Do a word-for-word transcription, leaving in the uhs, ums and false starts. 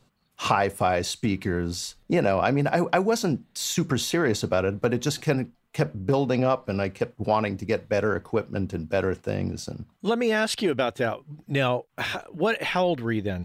hi-fi speakers. You know, I mean, I, I wasn't super serious about it, but it just kind of kept building up, and I kept wanting to get better equipment and better things. And let me ask you about that. Now, what, how old were you then?